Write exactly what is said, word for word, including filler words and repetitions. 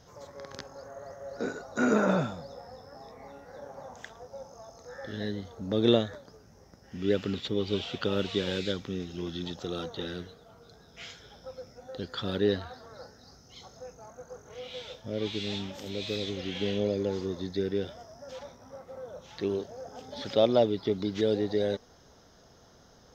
जी बगला भी अपने सुबह सुबह शिकार च आया तो अपनी रोजी की तलाश च आया तो खा रहा हर एक अल्लाह तआला रोजी देने वाला अल्लाह रोजी दे रहा तो सटाला बीजा